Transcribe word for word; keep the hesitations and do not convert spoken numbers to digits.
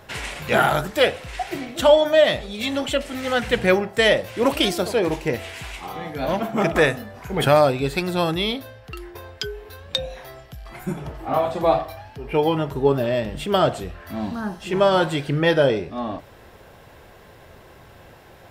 야 그때 처음에 이진동 셰프님한테 배울 때 요렇게 있었어요. 요렇게 어? 그때 자 이게 생선이 아 맞춰봐. 저거는 그거네. 시마아지 어. 시마아지 김메다이 어.